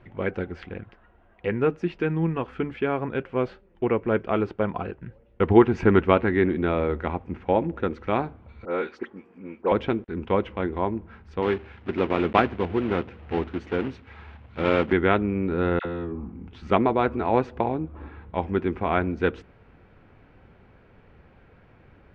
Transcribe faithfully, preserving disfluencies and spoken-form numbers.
weitergeslammt. Ändert sich denn nun nach fünf Jahren etwas oder bleibt alles beim Alten? Der potenziell mit weitergehen in der gehabten Form, ganz klar. Es gibt in Deutschland, im deutschsprachigen Raum, sorry, mittlerweile weit über hundert Poetry Slams. Wir werden Zusammenarbeiten ausbauen, auch mit dem Verein selbst.